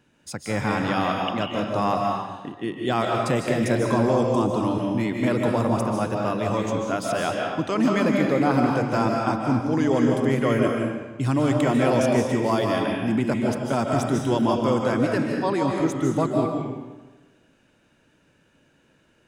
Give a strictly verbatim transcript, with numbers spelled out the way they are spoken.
kehään ja, ja, tota, ja Jake Kensel, joka on loukkaantunut, niin melko varmasti laitetaan lihoiksi tässä. Ja, mutta on ihan mielenkiintoinen nähdä nyt, että kun Pulju on nyt vihdoin ihan oikea nelosketjulainen, niin mitä pystyy tuomaan pöytään ja miten paljon pystyy vakuuttamaan.